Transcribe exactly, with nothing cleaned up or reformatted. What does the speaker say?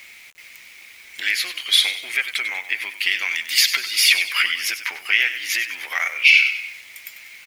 Les autres sont ouvertement évoqués dans les dispositions prises pour réaliser l'ouvrage.